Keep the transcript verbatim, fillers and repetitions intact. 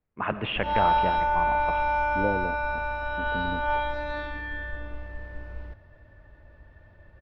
محدش شجعك يعني بمعنى اصح. لا لا، ما كملتش.